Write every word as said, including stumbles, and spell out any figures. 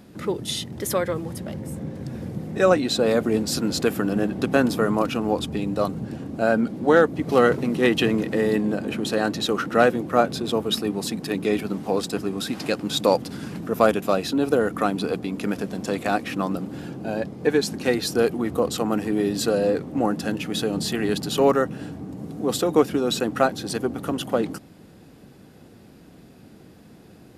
approach disorder on motorbikes? Yeah, like you say, every incident's different, and it depends very much on what's being done. Um, where people are engaging in, shall we say, antisocial driving practices, obviously we'll seek to engage with them positively, we'll seek to get them stopped, provide advice, and if there are crimes that have been committed, then take action on them. Uh, if it's the case that we've got someone who is uh, more intent, shall we say, on serious disorder, we'll still go through those same practices. If it becomes quite clear